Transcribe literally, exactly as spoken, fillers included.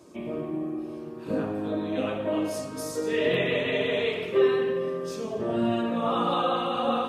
Happily I was mistaken, Joanna.